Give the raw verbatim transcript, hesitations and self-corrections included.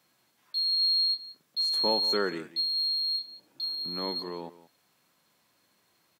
It's twelve thirty. No gruel.